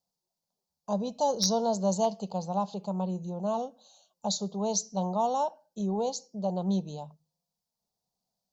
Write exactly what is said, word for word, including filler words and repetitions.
Habita zones desèrtiques de l'Àfrica meridional a sud-oest d'Angola i oest de Namíbia.